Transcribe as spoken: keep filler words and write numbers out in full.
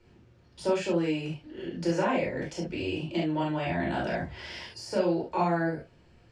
socially desire to be in one way or another. So our